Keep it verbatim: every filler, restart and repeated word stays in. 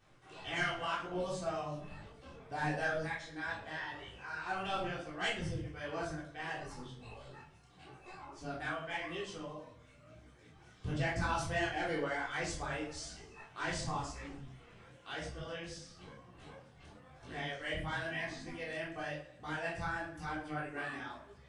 air blockable, so that, that was actually not bad. I, I don't know if it was the right decision, but it wasn't a bad decision. So now we're back neutral. Projectile spam everywhere, ice spikes, ice tossing, ice pillars. Okay, Ray finally manages to get in, but by that time, time's already run out.